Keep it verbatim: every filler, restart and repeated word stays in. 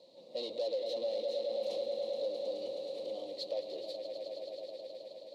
any better tonight than, than you know, expected.